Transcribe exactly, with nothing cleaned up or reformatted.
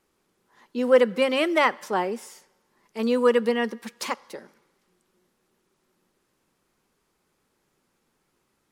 You would have been in that place, and you would have been the protector.